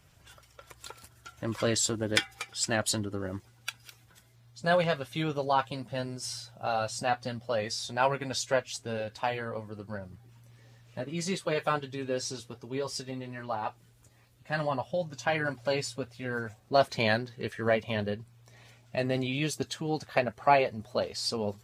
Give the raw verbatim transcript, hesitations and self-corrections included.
in place so that it snaps into the rim. So now we have a few of the locking pins uh, snapped in place. So now we're going to stretch the tire over the rim. Now the easiest way I found to do this is with the wheel sitting in your lap. You kind of want to hold the tire in place with your left hand if you're right-handed, and then you use the tool to kind of pry it in place. So we'll